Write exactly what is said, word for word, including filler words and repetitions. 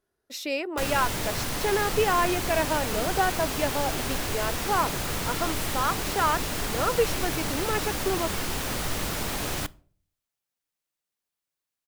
वर्षे मया कश्चन अपि आयकरः न दातव्यः इति ज्ञात्वा अहं साक्षात् न विश्वसितुम् अशक्नुवम्।